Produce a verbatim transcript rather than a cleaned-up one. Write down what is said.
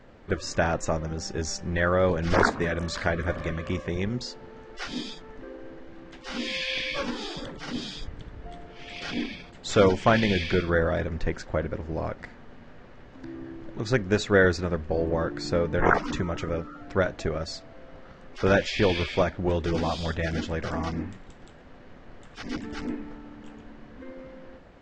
of stats on them is, is narrow, and most of the items kind of have gimmicky themes. So finding a good rare item takes quite a bit of luck. Looks like this rare is another Bulwark, so they're not too much of a threat to us. So that Shield Reflect will do a lot more damage later on.